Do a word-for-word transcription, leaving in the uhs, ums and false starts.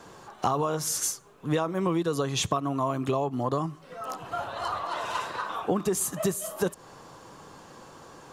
Aber es, wir haben immer wieder solche Spannungen auch im Glauben, oder? Und das, das, das